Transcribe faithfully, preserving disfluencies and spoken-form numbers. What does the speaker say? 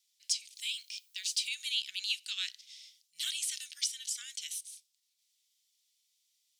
to think. There's too many. I mean, you've got ninety-seven percent of scientists